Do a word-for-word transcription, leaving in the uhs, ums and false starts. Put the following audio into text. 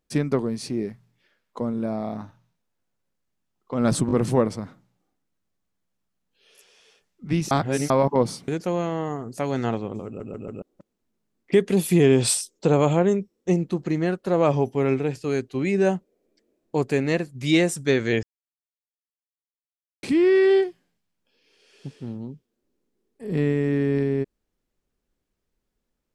Siento coincide con la, con la superfuerza. Dice, A ver, a vos. este está, bu- está buenardo, la verdad, la verdad. ¿Qué prefieres? ¿Trabajar en, en tu primer trabajo por el resto de tu vida o tener diez bebés? ¿Qué? Ujú. Eh,